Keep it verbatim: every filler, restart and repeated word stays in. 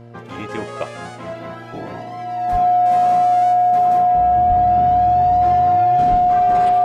入れておくか。